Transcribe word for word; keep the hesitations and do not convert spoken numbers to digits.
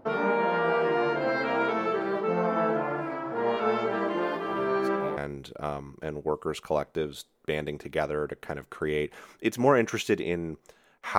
and um, and workers collectives banding together to kind of create. It's more interested in